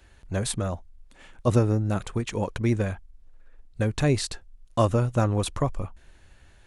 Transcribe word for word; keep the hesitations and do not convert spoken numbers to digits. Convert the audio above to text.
No smell, other than that which ought to be there. No taste, other than was proper.